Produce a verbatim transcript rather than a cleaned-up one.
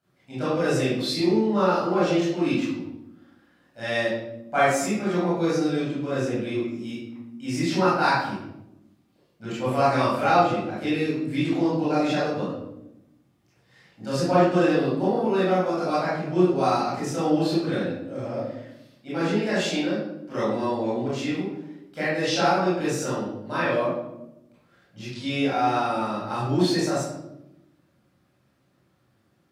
Então, por exemplo, se uma, um agente político é, participa de alguma coisa no YouTube, por exemplo, e, e existe um ataque, do tipo, eu falar que é uma fraude, aquele vídeo colocado em Shadowban. Então você pode, por exemplo, como lembrar o ataque, a questão Rússia-Ucrânia. Uhum. Imagine que a China, por algum, algum motivo, quer deixar uma impressão maior de que a, a Rússia está